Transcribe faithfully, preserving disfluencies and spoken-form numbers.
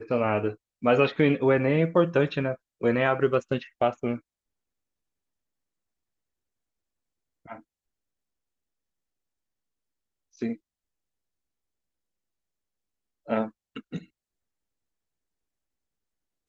selecionada. Mas acho que o Enem é importante, né? O Enem abre bastante espaço, né? Ah, sim. Ah,